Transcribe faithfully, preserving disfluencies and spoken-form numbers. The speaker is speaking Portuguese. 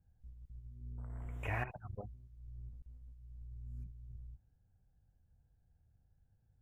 Caramba.